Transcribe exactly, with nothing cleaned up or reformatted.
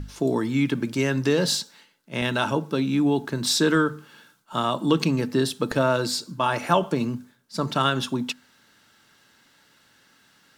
for you to begin this, and I hope that you will consider uh, looking at this, because by helping, sometimes we